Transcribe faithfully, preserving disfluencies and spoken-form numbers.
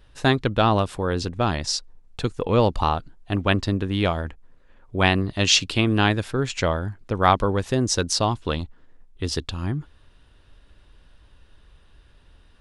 thanked Abdallah for his advice, took the oil pot, and went into the yard. When, as she came nigh the first jar, the robber within said softly, "Is it time?"